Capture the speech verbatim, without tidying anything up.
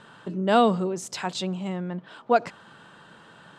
know who was touching him and what